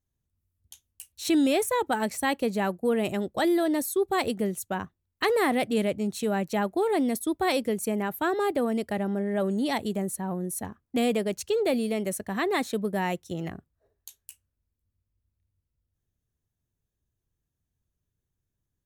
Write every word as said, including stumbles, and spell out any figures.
Shin me yasa ba a sake jagoran 'yan ƙwallo na Super Eagles ba? Ana raɗe-raɗin cewa jagoran na Super Eagles yana fama da wani ƙaramin rauni a idon sawunsa, ɗaya daga cikin dalilan da suka hana shi bugawa kenan.